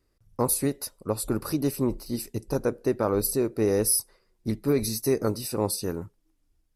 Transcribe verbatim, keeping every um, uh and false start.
Ensuite, lorsque le prix définitif est adapté par le C E P S, il peut exister un différentiel.